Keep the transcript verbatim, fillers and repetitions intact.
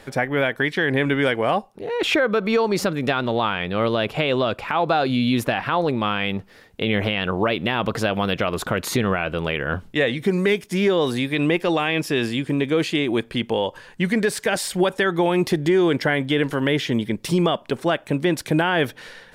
Attack me with that creature and him to be like, well? Yeah, sure, but you owe me something down the line. Or like, hey, look, how about you use that Howling Mine in your hand right now because I want to draw those cards sooner rather than later. Yeah, you can make deals. You can make alliances. You can negotiate with people. You can discuss what they're going to do and try and get information. You can team up, deflect, convince, connive.